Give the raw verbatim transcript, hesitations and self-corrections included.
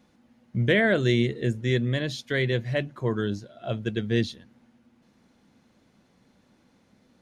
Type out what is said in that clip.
Bareilly is the administrative headquarters of the division.